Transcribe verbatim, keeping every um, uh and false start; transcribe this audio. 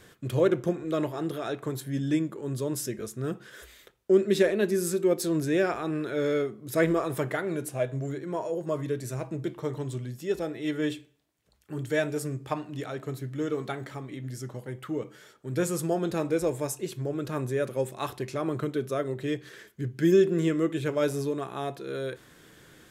Und heute pumpen da noch andere Altcoins wie Link und sonstiges, ne? Und mich erinnert diese Situation sehr an, äh, sag ich mal, an vergangene Zeiten, wo wir immer auch mal wieder diese hatten, Bitcoin konsolidiert dann ewig und währenddessen pumpen die Altcoins wie blöde und dann kam eben diese Korrektur. Und das ist momentan das, auf was ich momentan sehr drauf achte. Klar, man könnte jetzt sagen, okay, wir bilden hier möglicherweise so eine Art, äh,